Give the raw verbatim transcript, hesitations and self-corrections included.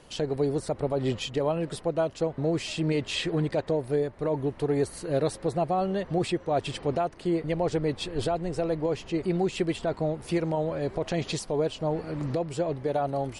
naszego województwa prowadzić działalność gospodarczą, musi mieć unikatowy produkt, który jest rozpoznawalny, musi płacić podatki, nie może mieć żadnych zaległości i musi być taką firmą po części społeczną, dobrze odbieraną